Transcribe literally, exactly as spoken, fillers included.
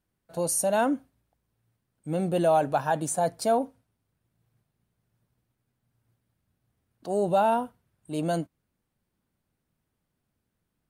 والسلام من بلوال بحديثاتቸው طوبى لمن